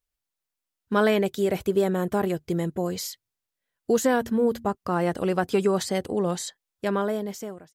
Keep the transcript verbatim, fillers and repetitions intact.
Malene kiirehti viemään tarjottimen pois. Useat muut pakkaajat olivat jo juosseet ulos, ja Malene seurasi.